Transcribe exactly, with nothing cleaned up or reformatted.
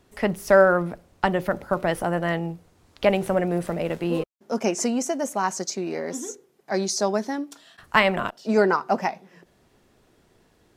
could serve a different purpose other than getting someone to move from A to B. Okay, so you said this lasted two years. Mm-hmm. Are you still with him? I am not. You're not, okay.